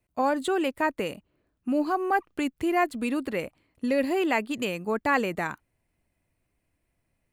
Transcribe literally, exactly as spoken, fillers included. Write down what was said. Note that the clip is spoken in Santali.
ᱚᱨᱡᱚ ᱞᱮᱠᱟᱛᱮ, ᱢᱩᱦᱚᱢᱢᱚᱫᱽ ᱯᱨᱤᱛᱷᱤᱨᱟᱡᱽ ᱵᱤᱨᱩᱫᱷ ᱨᱮ ᱞᱟᱹᱲᱦᱟᱹᱭ ᱞᱟᱹᱜᱤᱫ ᱮ ᱜᱚᱴᱟ ᱞᱮᱫᱟ ᱾